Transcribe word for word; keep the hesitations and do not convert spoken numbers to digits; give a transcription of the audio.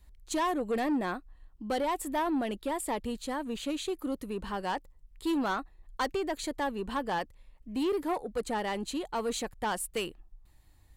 च्या रुग्णांना बऱ्याचदा मणक्यासाठीच्या विशेषीकृत विभागात किंवा अतिदक्षता विभागात दीर्घ उपचारांची आवश्यकता असते.